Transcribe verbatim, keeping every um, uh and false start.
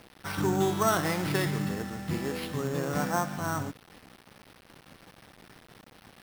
Cobra handshake will never guess where I found